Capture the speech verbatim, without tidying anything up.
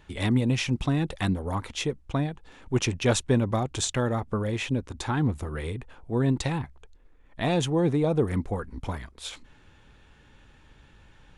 the ammunition plant and the rocket ship plant, which had just been about to start operation at the time of the raid, were intact, as were the other important plants.